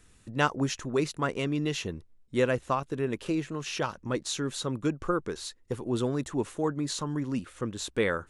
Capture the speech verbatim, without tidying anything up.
did not wish to waste my ammunition, yet I thought that an occasional shot might serve some good purpose if it was only to afford me some relief from despair.